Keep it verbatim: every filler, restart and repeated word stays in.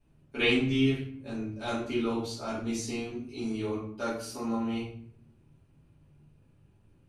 Reindeer and antelopes are missing in your taxonomy.